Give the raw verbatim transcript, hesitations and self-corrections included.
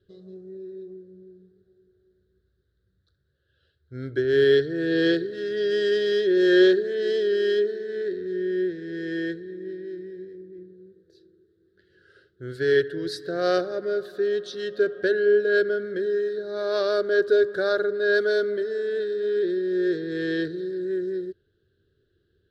Vetustam fecit pellem meam et carnem meam.